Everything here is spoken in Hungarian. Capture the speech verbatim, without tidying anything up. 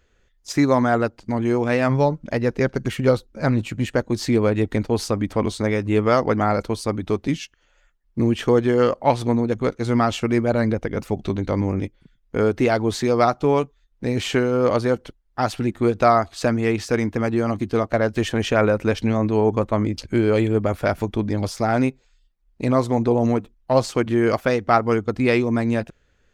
Silva mellett nagyon jó helyen van, egyetértek, és ugye azt említsük is meg, hogy Silva egyébként hosszabbít valószínűleg egy évvel, vagy már lett hosszabbított is. Úgyhogy azt gondolom, hogy a következő másfél évben rengeteget fog tudni tanulni Thiago Silvától, és azért Azpilicueta személye is szerintem egy olyan, akitől akár edzésen is el lehet lesni olyan dolgokat, amit ő a jövőben fel fog tudni használni. Én azt gondolom, hogy az, hogy a fejpárban őket ilyen jól megnyert